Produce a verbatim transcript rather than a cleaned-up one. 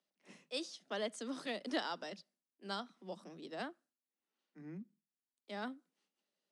Ich war letzte Woche in der Arbeit. Nach Wochen wieder. Mhm. Ja.